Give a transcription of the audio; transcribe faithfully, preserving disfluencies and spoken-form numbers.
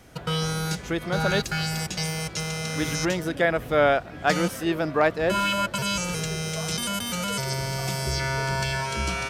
treatment on it, which brings a kind of uh, aggressive and bright edge.